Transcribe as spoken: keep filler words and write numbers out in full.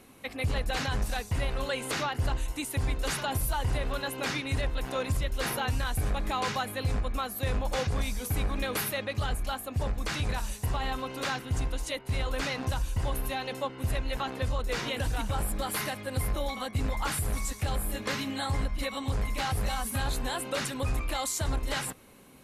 Nek ne gleda natrag, krenule iz kvarta. Ti se pita šta sad, evo nas na vini, reflektori svjetle za nas. Pa kao vazelin podmazujemo ovu igru, sigurne u sebe, glas glasan poput igra. Spajamo tu različitost četiri elementa, postojane poput zemlje, vatre, vode, vjetra. Vrati bas, glas, karta na stol, vadimo as. Kuća kao Severina, ali ne pjevamo ti gaz, gaz. Znaš nas, dođemo ti kao šamar pljas.